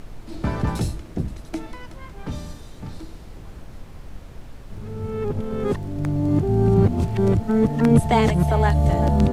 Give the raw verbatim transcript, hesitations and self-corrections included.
Static selected.